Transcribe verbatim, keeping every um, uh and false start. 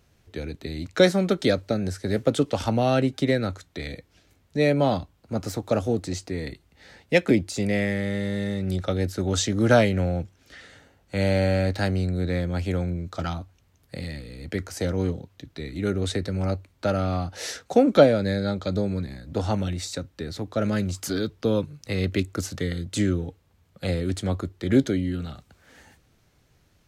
って言われて、一回その時やったんですけど、やっぱちょっとハマりきれなくて、でまあまたそこから放置して、約いちねんにかげつごしぐらいの、えー、タイミングでマヒロンから、えー、エペックスやろうよって言っていろいろ教えてもらったら、今回はねなんかどうもねドハマりしちゃって、そこから毎日ずっと、えー、エペックスで銃を、えー、撃ちまくってるというような